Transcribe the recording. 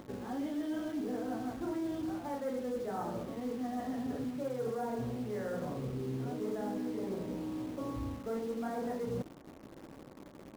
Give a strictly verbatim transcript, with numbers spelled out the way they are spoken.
Hallelujah. Hallelujah. Stay right here. Do not stay. For you might have